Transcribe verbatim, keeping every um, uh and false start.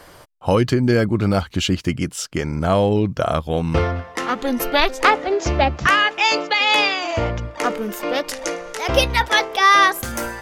Heute in der Gute-Nacht-Geschichte geht's genau darum. Ab ins Bett, ab ins Bett, ab ins Bett, ab ins Bett, der Kinderpodcast.